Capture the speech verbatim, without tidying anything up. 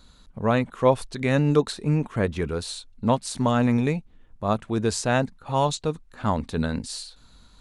Rycroft again looks incredulous, not smilingly, but with a sad cast of countenance.